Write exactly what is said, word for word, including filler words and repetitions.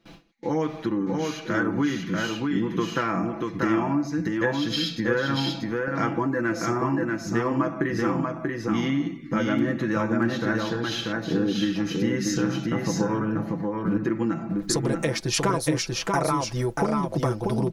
Outros, Outros arguidos, arguidos no total, no total de onze, de onze estes tiveram, tiveram a, condenação, a condenação de uma prisão, uma prisão e pagamento de algumas taxas, taxas de justiça, de justiça a, favor, a favor do tribunal. Do tribunal. Sobre estes casos, estes casos a Rádio Congo Cubango do Grupo